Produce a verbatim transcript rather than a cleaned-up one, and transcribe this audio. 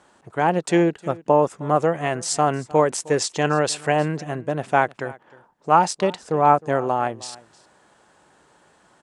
The gratitude of both mother and son towards this generous friend and benefactor lasted throughout their lives.